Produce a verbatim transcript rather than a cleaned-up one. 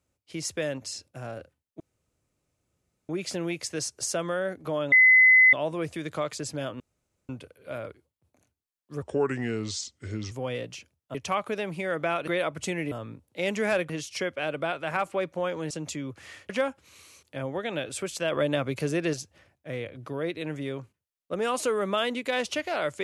he spent uh, weeks and weeks this summer going all the way through the Caucasus Mountain and uh, recording his his voyage. To talk with him here about a great opportunity. Um, Andrew had his trip at about the halfway point when he's into Georgia, and we're going to switch to that right now because it is a great interview. Let me also remind you guys, check out our